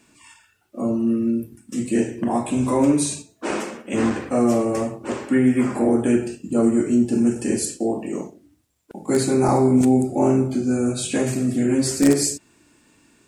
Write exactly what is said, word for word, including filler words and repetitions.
Um, you get marking cones and uh, a pre-recorded yo-yo intimate test audio. Okay, so now we move on to the strength endurance test.